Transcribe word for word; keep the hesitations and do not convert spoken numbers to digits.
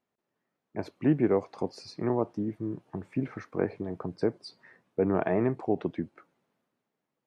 Es blieb jedoch trotz des innovativen und vielversprechenden Konzepts bei nur einem Prototyp.